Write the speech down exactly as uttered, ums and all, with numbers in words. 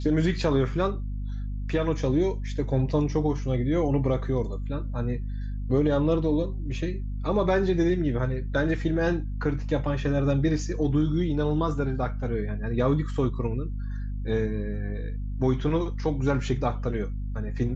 İşte müzik çalıyor falan. Piyano çalıyor. İşte komutanın çok hoşuna gidiyor. Onu bırakıyor orada falan. Hani böyle yanları da olan bir şey. Ama bence dediğim gibi hani bence filmi en kritik yapan şeylerden birisi o duyguyu inanılmaz derecede aktarıyor yani. Yani Yahudi soykırımının e, boyutunu çok güzel bir şekilde aktarıyor. Hani film